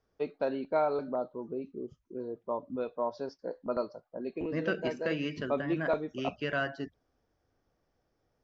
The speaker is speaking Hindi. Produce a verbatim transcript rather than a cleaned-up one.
एक तरीका अलग बात हो गई कि उस प्रोसेस बदल सकता है, लेकिन नहीं मुझे तो लगता है इसका अगर ये चलता है पब्लिक ना, का भी एक ही राज्य